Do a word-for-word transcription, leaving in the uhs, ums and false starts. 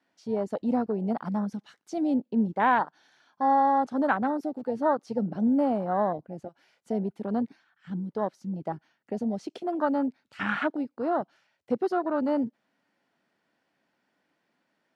시에서 일하고 있는 아나운서 박지민입니다. 어, 저는 아나운서국에서 지금 막내예요. 그래서 제 밑으로는 아무도 없습니다. 그래서 뭐 시키는 거는 다 하고 있고요. 대표적으로는